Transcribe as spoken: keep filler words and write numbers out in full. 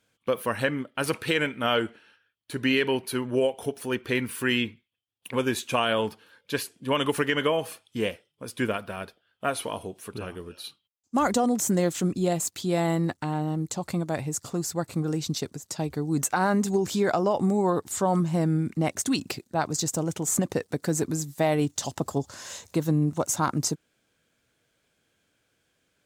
But for him, as a parent now, to be able to walk, hopefully pain-free, with his child, just, do you want to go for a game of golf? Yeah, let's do that, Dad. That's what I hope for Tiger yeah. Woods. Mark Donaldson there from E S P N, um, talking about his close working relationship with Tiger Woods. And we'll hear a lot more from him next week. That was just a little snippet because it was very topical given what's happened to